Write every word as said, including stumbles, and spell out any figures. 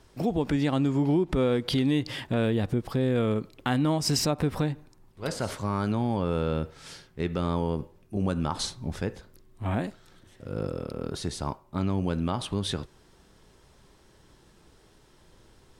Groupe, on peut dire un nouveau groupe euh, qui est né euh, il y a à peu près euh, un an, c'est ça à peu près ? Ouais, ça fera un an euh, et ben, au, au mois de mars en fait. Ouais. Euh, c'est ça, un an au mois de mars. Ouais, on s'est